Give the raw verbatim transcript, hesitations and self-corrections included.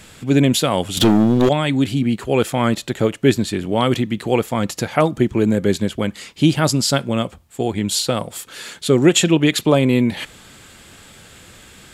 within himself as to why would he be qualified to coach businesses? Why would he be qualified to help people in their business when he hasn't set one up for himself? So Richard will be explaining